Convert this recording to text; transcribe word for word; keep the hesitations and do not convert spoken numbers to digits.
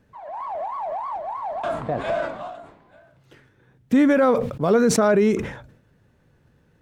தீவிர வலதுசாரி